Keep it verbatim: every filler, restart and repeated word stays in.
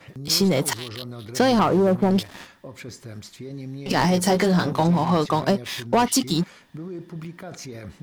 新的菜，所以吼，伊会先来迄菜馆行讲，吼好讲，诶，我即期。